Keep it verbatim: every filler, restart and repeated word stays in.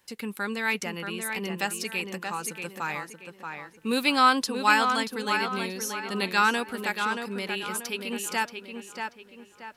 to confirm their identities and investigate the cause of the fire. Moving on to wildlife-related news, the Nagano Prefectural Committee is taking steps